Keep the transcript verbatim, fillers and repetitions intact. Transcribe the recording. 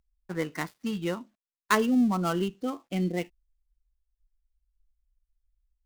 del castillo hay un monolito en